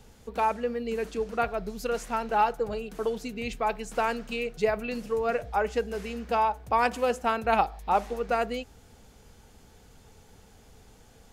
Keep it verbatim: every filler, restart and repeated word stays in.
मुकाबले में नीरज चोपड़ा का दूसरा स्थान रहा, तो वहीं पड़ोसी देश पाकिस्तान के जेवलिन थ्रोअर अरशद नदीम का पांचवा स्थान रहा। आपको बता दें